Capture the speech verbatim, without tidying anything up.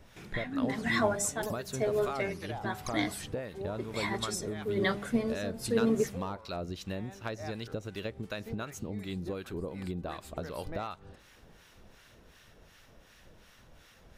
remember how I sat at the table during the darkness. Ja, nur weil jemand irgendwie äh, Finanzmakler sich nennt, heißt es ja nicht, dass er direkt mit deinen Finanzen umgehen sollte oder umgehen darf. Also auch da